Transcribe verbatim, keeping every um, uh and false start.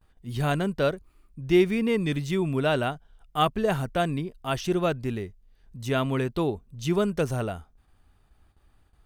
ह्यानंतर देवीने निर्जीव मुलाला आपल्या हातांनी आशीर्वाद दिले, ज्यामुळे तो जिवंत झाला.